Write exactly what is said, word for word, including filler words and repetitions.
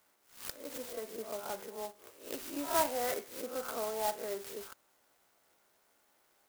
It just makes me feel comfortable. If you use my hair, it's super curly after it's just